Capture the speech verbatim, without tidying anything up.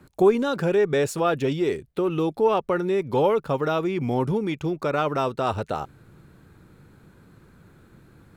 કોઈના ઘરે બેસવા જઈએ, તો લોકો આપણને ગોળ ખવડાવી મોઢું મીઠું કરાવડાવતા હતા.